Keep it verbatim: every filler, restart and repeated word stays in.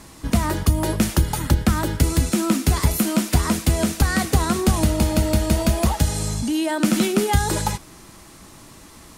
Diam-diam